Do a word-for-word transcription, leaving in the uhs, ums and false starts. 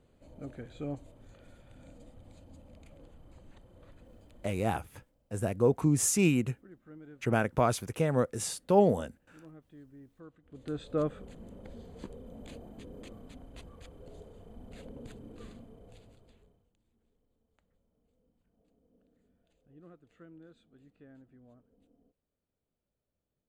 Okay, so A F, as that Goku's seed, dramatic pause for the camera, is stolen. You don't have to be perfect with this stuff. You don't have to trim this, but you can if you want.